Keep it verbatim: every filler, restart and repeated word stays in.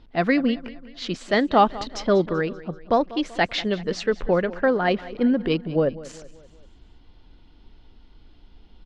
Every week, she sent off to Tilbury a bulky section of this report of her life in the big woods.